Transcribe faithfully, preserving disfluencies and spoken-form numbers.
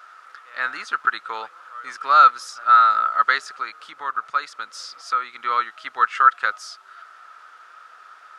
And these are pretty cool. These gloves uh, are basically keyboard replacements, so you can do all your keyboard shortcuts.